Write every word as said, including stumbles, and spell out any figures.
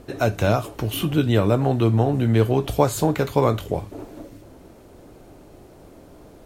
Attard pour soutenir l'amendement numéro trois cent quatre-vingt-trois.